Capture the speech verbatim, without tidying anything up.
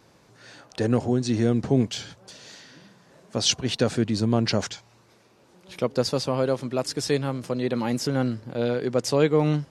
Dennoch holen sie hier einen Punkt. Was spricht da für diese Mannschaft? Ich glaube, das, was wir heute auf dem Platz gesehen haben, von jedem Einzelnen, äh, Überzeugung,